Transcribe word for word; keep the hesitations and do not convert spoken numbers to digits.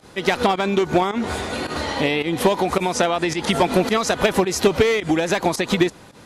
Les cartons à vingt-deux points. Et une fois qu'on commence à avoir des équipes en confiance, après il faut les stopper. Et Boulazac, on sait qu'il descend.